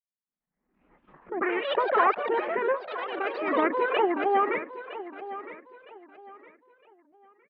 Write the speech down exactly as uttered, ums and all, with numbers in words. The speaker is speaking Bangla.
এবার কি করবো আমি?